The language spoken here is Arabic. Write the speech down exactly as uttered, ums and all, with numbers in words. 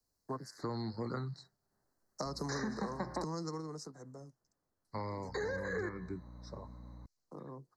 توم هولاند. اه توم هولاند اه توم هولاند برضه من الناس اللي بحبها. اه هو جامد جدا صراحة. اه